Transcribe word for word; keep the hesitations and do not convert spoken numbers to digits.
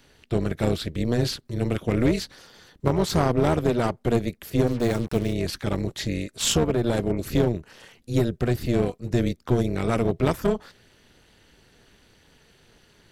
Todo Mercados y Pymes. Mi nombre es Juan Luis. Vamos a hablar de la predicción de Anthony Scaramucci sobre la evolución y el precio de Bitcoin a largo plazo.